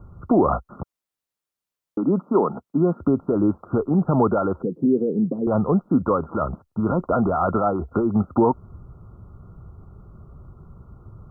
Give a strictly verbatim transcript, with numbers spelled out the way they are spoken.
Spur. Edition, Ihr Spezialist für intermodale Verkehre in Bayern und Süddeutschland. Direkt an der A drei Regensburg.